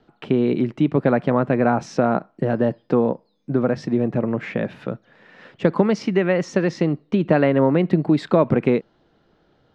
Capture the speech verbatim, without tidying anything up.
che il tipo che l'ha chiamata grassa le ha detto dovresti diventare uno chef. Cioè, come si deve essere sentita lei nel momento in cui scopre che